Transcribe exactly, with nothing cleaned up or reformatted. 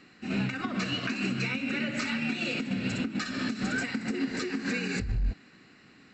Come on, gang, better tap in.